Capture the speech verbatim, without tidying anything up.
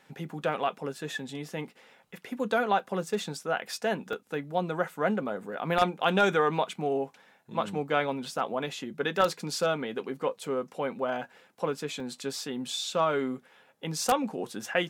and people don't like politicians, and you think, if people don't like politicians to that extent that they won the referendum over it, I mean, I'm, I know there are much more much mm. more going on than just that one issue, but it does concern me that we've got to a point where politicians just seem so, in some quarters, hated